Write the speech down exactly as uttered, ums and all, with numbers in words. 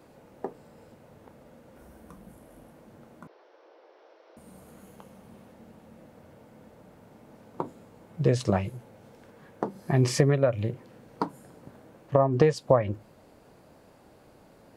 this line, and similarly from this point